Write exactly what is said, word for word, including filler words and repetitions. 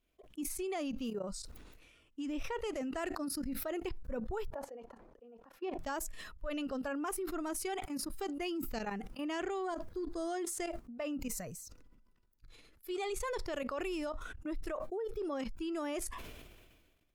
y sin aditivos. Y dejate tentar con sus diferentes propuestas en estas, en estas fiestas. Pueden encontrar más información en su feed de Instagram, en arroba tutodolce veintiséis. Finalizando este recorrido, nuestro último destino es